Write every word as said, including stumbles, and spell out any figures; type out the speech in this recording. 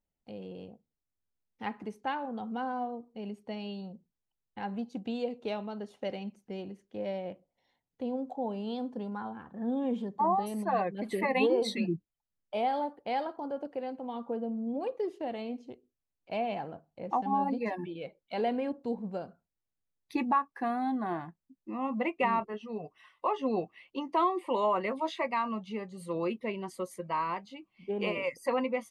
é, a Cristal normal, eles têm a Witbier, que é uma das diferentes deles, que é tem um coentro e uma laranja também no- Nossa, que na cerveja. diferente! Ela, ela, quando eu tô querendo tomar uma coisa muito diferente, é ela. Ela chama Olha, Witbier. Ela é meio turva. que bacana. Hum, E Obrigada, Ju. Ô, Ju, então, falou, olha, eu vou chegar no dia dezoito aí na sua cidade. É, beleza. seu aniversário